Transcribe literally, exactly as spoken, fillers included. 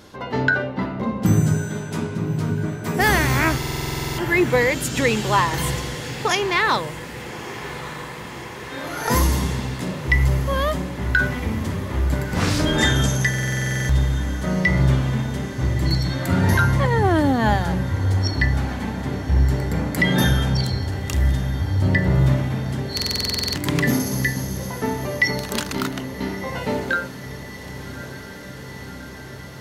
Angry Birds Dream Blast. Play now.